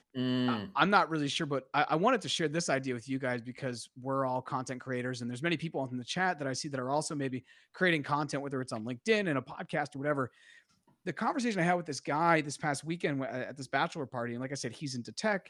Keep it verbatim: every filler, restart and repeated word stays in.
Mm. I'm not really sure, but I, I wanted to share this idea with you guys because we're all content creators and there's many people in the chat that I see that are also maybe creating content, whether it's on LinkedIn and a podcast or whatever. The conversation I had with this guy this past weekend at this bachelor party, and like I said, he's into tech.